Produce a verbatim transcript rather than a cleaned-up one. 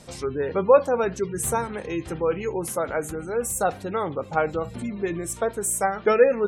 شده و با توجه به سهم اعتباری استان از نظر ثبت نام و پرداختی به نسبت سهم دارای